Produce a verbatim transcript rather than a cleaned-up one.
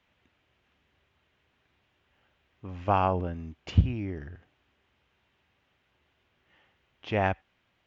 volunteer, Jap